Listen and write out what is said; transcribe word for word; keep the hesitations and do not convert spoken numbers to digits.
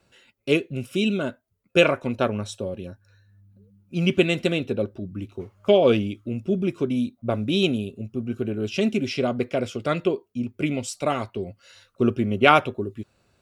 È un film per raccontare una storia, indipendentemente dal pubblico. Poi un pubblico di bambini, un pubblico di adolescenti riuscirà a beccare soltanto il primo strato, quello più immediato, quello più